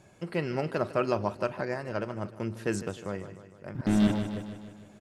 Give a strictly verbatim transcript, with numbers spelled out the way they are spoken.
ممكن ممكن اختار، لو هختار حاجة يعني غالبا هتكون فيزبا شوية يعني، فاهم؟ حاسسها ممكن